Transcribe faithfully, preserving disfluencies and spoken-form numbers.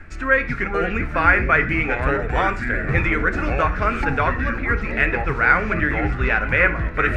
Easter egg you can only find by being a total monster. In the original Duck Hunt, the dog will appear at the end of the round when you're usually out of ammo. But if